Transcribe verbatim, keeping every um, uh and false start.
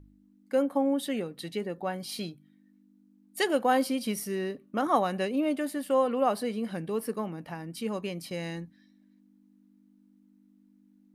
跟空污是有直接的关系。这个关系其实蛮好玩的，因为就是说卢老师已经很多次跟我们谈气候变迁，